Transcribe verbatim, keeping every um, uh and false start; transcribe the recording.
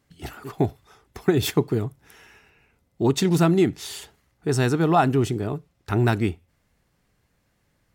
이라고 보내주셨고요. 오칠구삼 님, 회사에서 별로 안 좋으신가요? 당나귀.